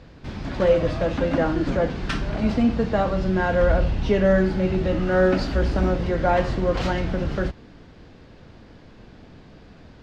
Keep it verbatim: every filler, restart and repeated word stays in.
played, especially down the stretch. Do you think that that was a matter of jitters, maybe a bit nerves for some of your guys who were playing for the first